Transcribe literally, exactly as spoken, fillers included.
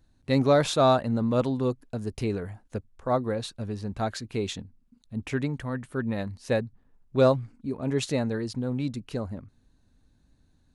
Danglars saw in the muddled look of the tailor the progress of his intoxication, and turning toward Ferdinand, said, "Well, you understand there is no need to kill him."